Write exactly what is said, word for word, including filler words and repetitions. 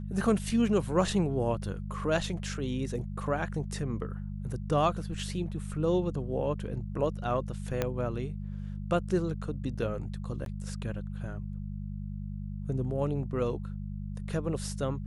In the confusion of rushing water, crashing trees and crackling timber, and the darkness which seemed to flow with the water and blot out the fair valley, but little could be done to collect the scattered camp. When the morning broke, the cabin of Stump